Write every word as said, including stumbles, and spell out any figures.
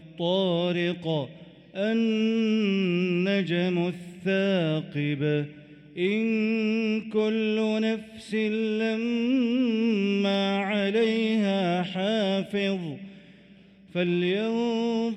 الطارق النجم الثاقب إن كل نفس لما عليها حافظ فلينظر